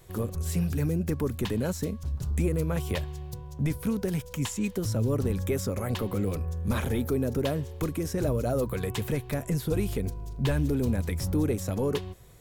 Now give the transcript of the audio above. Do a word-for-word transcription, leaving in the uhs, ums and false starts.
simplemente porque te nace, tiene magia. Disfruta el exquisito sabor del queso Ranco Colón, más rico y natural porque es elaborado con leche fresca en su origen, dándole una textura y sabor